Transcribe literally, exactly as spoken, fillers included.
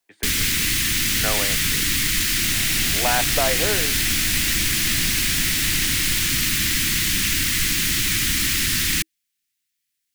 No answer. Last I heard,